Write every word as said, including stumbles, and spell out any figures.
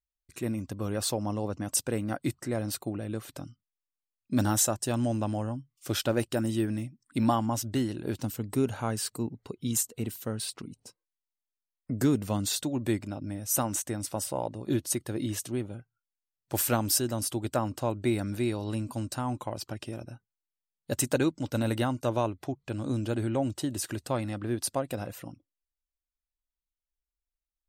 verkligen inte börja sommarlovet med att spränga ytterligare en skola i luften. Men här satt jag en måndag morgon, första veckan i juni, i mammas bil utanför Good High School på East eighty-first Street. Good var en stor byggnad med sandstensfasad och utsikt över East River. På framsidan stod ett antal B M W och Lincoln Town Cars parkerade. Jag tittade upp mot den eleganta valvporten och undrade hur lång tid det skulle ta innan jag blev utsparkad härifrån.